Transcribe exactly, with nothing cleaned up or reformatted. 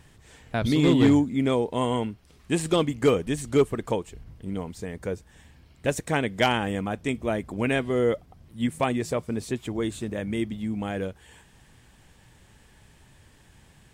Absolutely. Me and you, you know, um, this is going to be good. This is good for the culture. You know what I'm saying? Because that's the kind of guy I am. I think, like, whenever you find yourself in a situation that maybe you might have